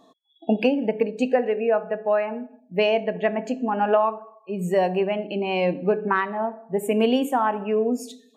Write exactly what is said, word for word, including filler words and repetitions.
Okay, the critical review of the poem, where the dramatic monologue is uh, given in a good manner. The similes are used